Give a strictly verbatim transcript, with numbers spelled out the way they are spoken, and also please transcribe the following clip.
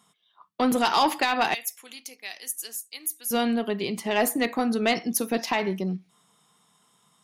Unsere Aufgabe als Politiker ist es, insbesondere die Interessen der Konsumenten zu verteidigen.